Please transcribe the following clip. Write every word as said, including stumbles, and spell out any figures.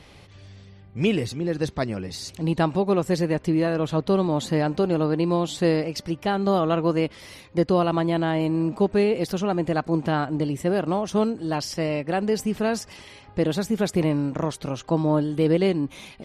Miles, miles de españoles. Ni tampoco los ceses de actividad de los autónomos. Eh, Antonio, lo venimos eh, explicando a lo largo de, de toda la mañana en COPE. Esto es solamente la punta del iceberg, ¿no? Son las eh, grandes cifras, pero esas cifras tienen rostros, como el de Belén.